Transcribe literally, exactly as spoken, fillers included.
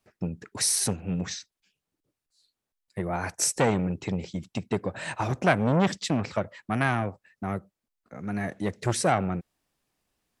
хүнд өссөн хүмүүс. Айгу азтай юм тэрний хөвдөгдөг. Авдлаа минийх чинь болохоор манай аав намайг манай яг төрсөн аав маань